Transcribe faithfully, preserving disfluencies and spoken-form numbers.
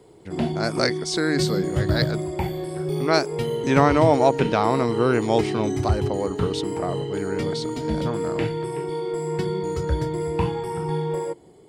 I, like, seriously, like, I, I'm not, you know, I know I'm up and down. I'm a very emotional, bipolar person, probably, realistically. I don't know.